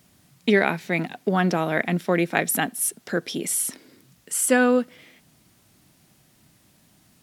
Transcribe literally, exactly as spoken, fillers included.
you're offering one dollar and forty-five cents per piece. So